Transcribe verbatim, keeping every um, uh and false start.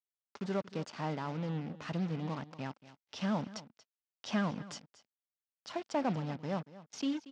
부드럽게 잘 나오는 발음이 되는 것 같아요. count, count. 철자가 뭐냐고요? C